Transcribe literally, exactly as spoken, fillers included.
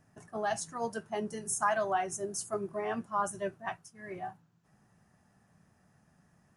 cholesterol-dependent cytolysins from gram-positive bacteria.